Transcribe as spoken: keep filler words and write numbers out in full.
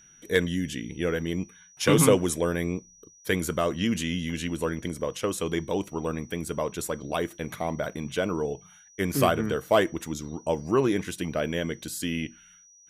and Yuji. You know what I mean? Choso mm-hmm. was learning things about Yuji. Yuji was learning things about Choso. They both were learning things about just like life and combat in general inside mm-hmm. of their fight, which was a really interesting dynamic to see